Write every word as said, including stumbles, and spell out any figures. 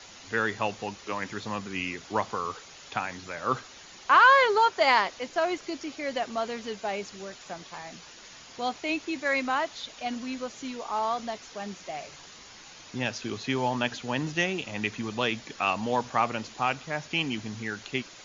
very helpful going through some of the rougher times there. I love that. It's always good to hear that mother's advice works sometimes. Well, thank you very much, and we will see you all next Wednesday. Yes, we will see you all next Wednesday, and if you would like uh, more Providence podcasting, you can hear Kate